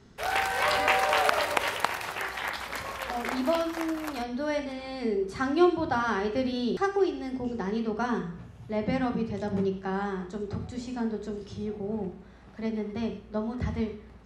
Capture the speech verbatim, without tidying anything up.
어, 이번 연도에는 작년보다 아이들이 하고 있는 곡 난이도가 레벨업이 되다 보니까 좀 독주 시간도 좀 길고 그랬는데 너무 다들